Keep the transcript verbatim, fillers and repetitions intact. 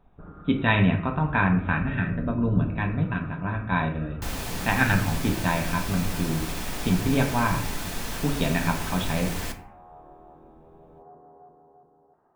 จิตใจเนี่ยก็ต้องการสารอาหารเป็นบำรุงเหมือนกันไม่ต่างจากร่างกายเลยแต่อาหารของจิตใจครับมันคือสิ่งที่เรียกว่าผู้เขียนนะครับเขาใช้